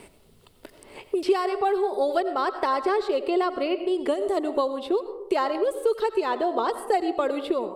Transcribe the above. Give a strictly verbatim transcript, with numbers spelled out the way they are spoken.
જ્યારે પણ હું ઓવનમાં તાજા શેકેલા બ્રેડની ગંધ અનુભવું છું, ત્યારે હું સુખદ યાદોમાં સરી પડું છું.